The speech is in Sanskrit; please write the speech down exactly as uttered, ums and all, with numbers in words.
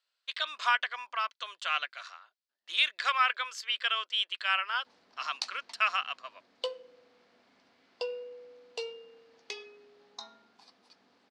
एकं भाटकं प्राप्तुं चालकः दीर्घमार्गं स्वीकरोति इति कारणात् अहं क्रुद्धः अभवम्।